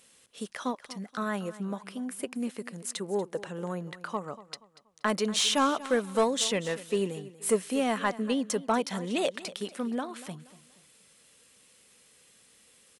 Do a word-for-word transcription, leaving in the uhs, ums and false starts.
He cocked an eye of mocking significance toward the purloined Korot, and in sharp revulsion of feeling, Sophia had need to bite her lip to keep from laughing.